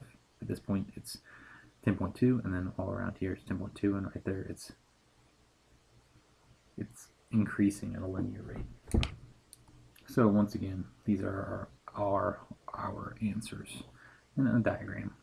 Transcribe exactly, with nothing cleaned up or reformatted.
at this point it's ten point two, and then all around here it's ten point two, and right there it's it's increasing at a linear rate. So once again, these are our, our, our answers in a diagram.